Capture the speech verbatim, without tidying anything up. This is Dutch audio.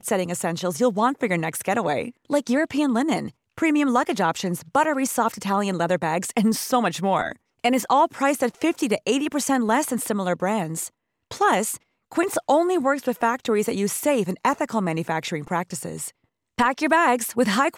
Jet-setting essentials you'll want for your next getaway, like European linen, premium luggage options, buttery soft Italian leather bags, and so much more. And is all priced at fifty to eighty percent less than similar brands. Plus, Quince only works with factories that use safe and ethical manufacturing practices. Pack your bags with high-quality